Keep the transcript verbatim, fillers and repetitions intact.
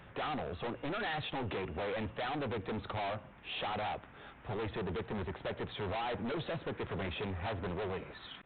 McDonald's on International Gateway and found the victim's car shot up. Police say the victim is expected to survive. No suspect information has been released.